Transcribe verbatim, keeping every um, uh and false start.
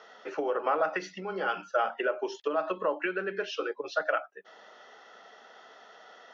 e forma la testimonianza e l'apostolato proprio delle persone consacrate.